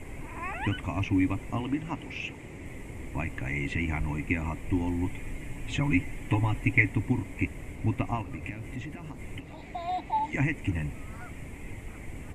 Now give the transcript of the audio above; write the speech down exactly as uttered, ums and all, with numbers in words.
jotka asuivat Albin hatussa. Vaikka ei se ihan oikea hattu ollut, se oli tomaattikeittopurkki, mutta Albi käytti sitä hattuna. Ja hetkinen,